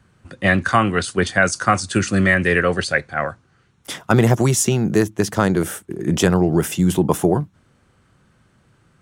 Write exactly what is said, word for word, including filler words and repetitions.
and Congress, which has constitutionally mandated oversight power. I mean, have we seen this, this kind of general refusal before?